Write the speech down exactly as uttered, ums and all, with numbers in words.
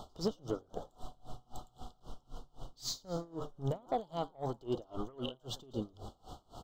position variable. So now that I have all the data, I'm really interested in